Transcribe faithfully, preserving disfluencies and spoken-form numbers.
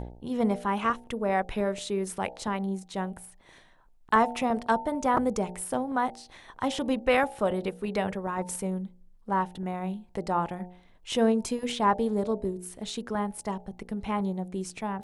even if I have to wear a pair of shoes like Chinese junks. I've tramped up and down the deck so much, I shall be barefooted if we don't arrive soon," laughed Mary, the daughter, showing two shabby little boots as she glanced up at the companion of these tramps.